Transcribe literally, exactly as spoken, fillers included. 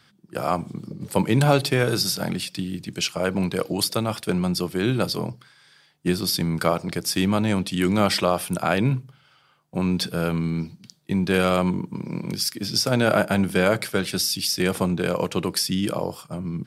Ja, vom Inhalt her ist es eigentlich die, die Beschreibung der Osternacht, wenn man so will. Also Jesus im Garten Gethsemane und die Jünger schlafen ein. Und ähm, in der, es ist eine, ein Werk, welches sich sehr von der Orthodoxie auch ähm,